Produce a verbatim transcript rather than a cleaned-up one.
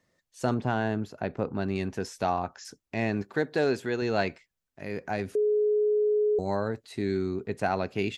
Sometimes I put money into stocks, and crypto is really like I, I've more to its allocation.